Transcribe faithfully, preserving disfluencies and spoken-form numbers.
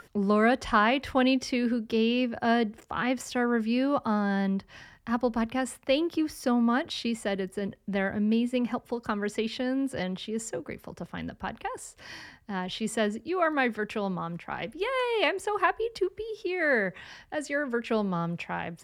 Laura Ty twenty-two, who gave a five-star review on Apple Podcasts. Thank you so much. She said it's an they're amazing, helpful conversations, and she is so grateful to find the podcasts. Uh, she says, "You are my virtual mom tribe." Yay! I'm so happy to be here as your virtual mom tribe.